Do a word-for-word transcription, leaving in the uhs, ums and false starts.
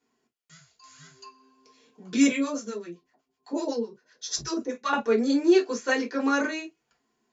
Березовый колу, что ты, папа, не не кусали комары?